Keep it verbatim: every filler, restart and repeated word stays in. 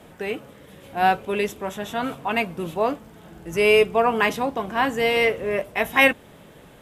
police প্রশাসন অনেক দুর্বল যে বরং নাইসাও তংখা যে এফআইআর